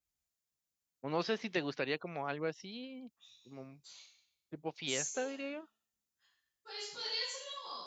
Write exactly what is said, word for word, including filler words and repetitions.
O no sé si te gustaría como algo así, como un tipo fiesta, diría yo. Pues podría hacerlo